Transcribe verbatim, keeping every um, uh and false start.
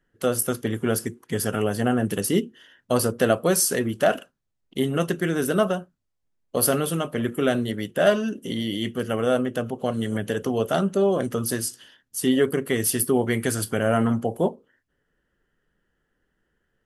todas estas películas que, que se relacionan entre sí. O sea, te la puedes evitar y no te pierdes de nada. O sea, no es una película ni vital y, y, pues la verdad a mí tampoco ni me entretuvo tanto. Entonces, sí, yo creo que sí estuvo bien que se esperaran un poco.